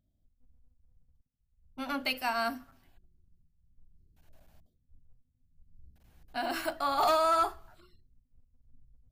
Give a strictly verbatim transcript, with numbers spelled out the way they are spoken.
Mm, T K. Eh, oh,